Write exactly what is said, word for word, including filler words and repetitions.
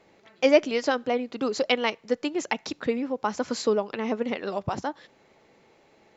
Exactly, that's what I'm planning to do. So and like the thing is I keep craving for pasta for so long and I haven't had a lot of pasta.